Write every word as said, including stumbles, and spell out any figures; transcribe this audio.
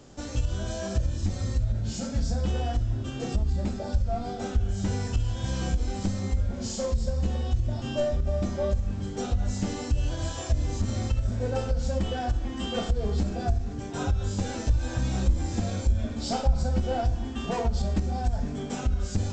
Shabbat Shalom,